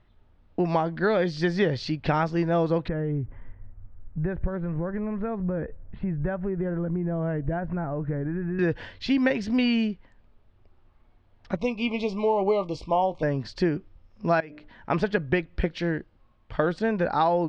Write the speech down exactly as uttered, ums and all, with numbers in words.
with my girl, it's just, yeah, she constantly knows, okay, this person's working themselves, but she's definitely there to let me know, hey, that's not okay. She makes me, I think, even just more aware of the small things too. Like, I'm such a big picture person that I'll